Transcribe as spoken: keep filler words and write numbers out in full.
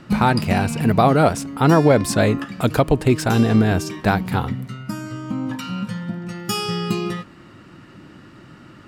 podcasts, and about us on our website, a couple takes on m s dot com.